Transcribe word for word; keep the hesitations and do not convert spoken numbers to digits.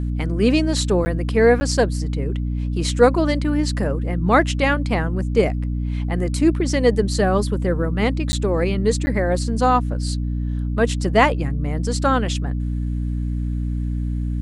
and leaving the store in the care of a substitute, he struggled into his coat and marched downtown with Dick, and the two presented themselves with their romantic story in Mister Harrison's office, much to that young man's astonishment.